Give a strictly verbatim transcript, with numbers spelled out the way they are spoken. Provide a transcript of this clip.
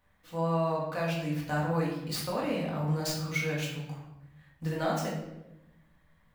В каждой второй истории, а у нас их уже штук двенадцать,